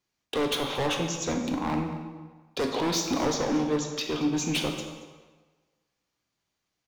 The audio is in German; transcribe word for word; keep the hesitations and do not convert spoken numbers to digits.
deutscher Forschungszentren an, der größten außeruniversitären Wissenschaftsinstitute